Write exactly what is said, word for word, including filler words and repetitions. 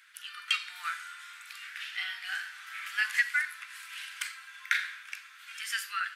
You could put more. And uh, black pepper. This is what